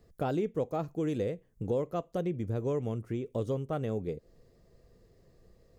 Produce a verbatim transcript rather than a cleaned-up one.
কালি প্ৰকাশ কৰিলে গড়কাপ্তানী বিভাগৰ মন্ত্ৰী অজন্তা নেওগে।